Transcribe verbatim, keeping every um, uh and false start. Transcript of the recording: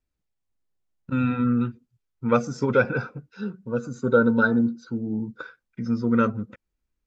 Hm, was ist so deine, was ist so deine Meinung zu diesen sogenannten